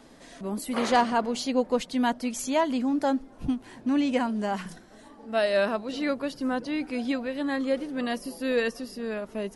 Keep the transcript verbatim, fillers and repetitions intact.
Bon, deja habosiko kostumatuk zial, dihuntan nuliganda. Bai, habosiko kostumatuk hiu geren aldiadit, baina ez duzu, ez duzu,